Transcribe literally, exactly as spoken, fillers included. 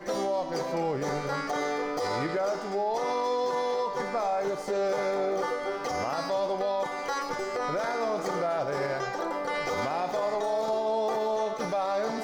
walking for you. You got to walk by yourself. My father walked that lonesome valley. My father walked by himself.